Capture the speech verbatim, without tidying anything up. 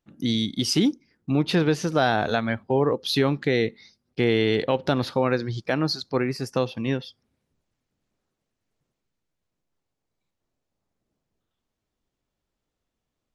Y, y sí, muchas veces la, la mejor opción que, que optan los jóvenes mexicanos es por irse a Estados Unidos.